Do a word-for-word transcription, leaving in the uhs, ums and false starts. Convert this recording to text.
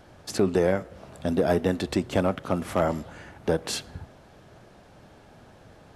still there, and the identity cannot confirm that